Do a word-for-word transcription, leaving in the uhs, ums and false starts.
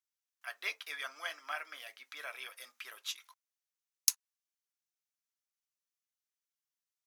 Adek ewi ang'wen mar mia gi piero ariyo en piero ochiko.